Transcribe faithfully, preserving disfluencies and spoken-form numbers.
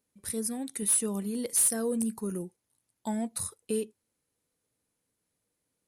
Elle n'est présente que sur l'île São Nicolau, entre et.